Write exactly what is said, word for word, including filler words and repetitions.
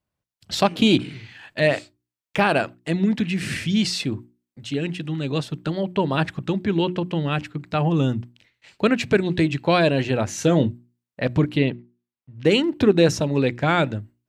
Só que, é, cara, é muito difícil diante de um negócio tão automático, tão piloto automático que tá rolando. Quando eu te perguntei de qual era a geração, é porque dentro dessa molecada,